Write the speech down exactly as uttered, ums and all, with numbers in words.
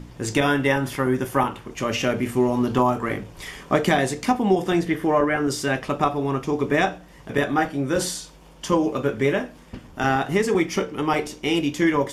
is going down through the front, which I showed before on the diagram. Okay, there's a couple more things before I round this uh, clip up I want to talk about, about making this tool a bit better. Uh, here's a wee trick my mate Andy Two Dogs